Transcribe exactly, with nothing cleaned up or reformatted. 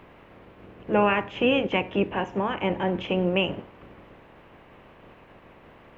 Loh Ah Chee, Jacki Passmore and Ng Chee Meng